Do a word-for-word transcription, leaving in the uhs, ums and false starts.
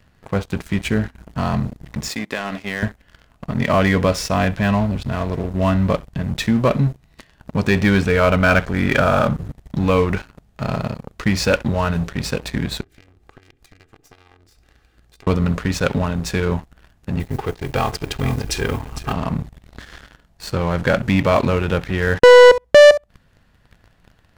requested feature. Um, you can see down here on the audio bus side panel, there's now a little one but and two button. What they do is they automatically uh, load uh, preset one and preset two. So if you create two different sounds, store them in preset one and two, then you can quickly bounce between the two. Um, so I've got Bebot loaded up here.